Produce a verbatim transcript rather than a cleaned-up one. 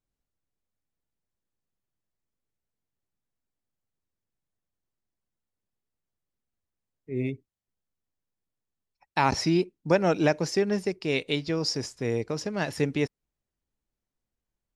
Sí. Así, bueno, la cuestión es de que ellos, este, ¿cómo se llama? Se empiezan